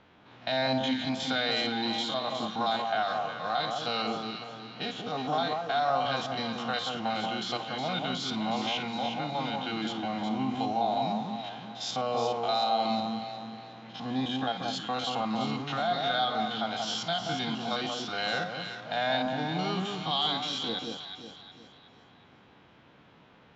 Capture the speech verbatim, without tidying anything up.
and you can say we start off with right arrow, alright? So if the right arrow has been pressed, we want to do something. We want to do some motion. What we want to do is we want to move along. So um, we need to grab this first one, move, drag it out, and kind of snap it in place there, and we'll move five steps.